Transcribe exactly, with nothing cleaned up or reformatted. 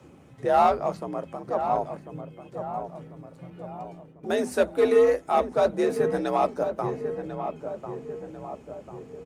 त्याग और समर्पण का भाव है। समर्पण का भाव मैं इन सबके लिए आपका दिल से धन्यवाद करता हूँ। धन्यवाद करता हूँ। धन्यवाद करता हूँ।